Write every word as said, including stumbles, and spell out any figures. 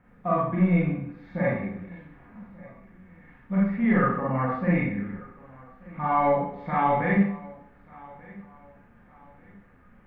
of being saved. Let's hear from our Savior how salvation